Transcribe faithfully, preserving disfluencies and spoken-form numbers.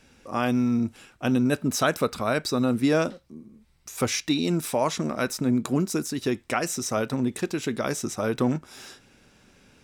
einen, einen netten Zeitvertreib, sondern wir verstehen Forschung als eine grundsätzliche Geisteshaltung, eine kritische Geisteshaltung,